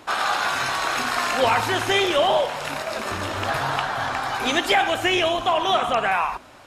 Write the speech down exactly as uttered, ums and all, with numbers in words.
我是 C E O， 你们见过 C E O 倒垃圾的呀？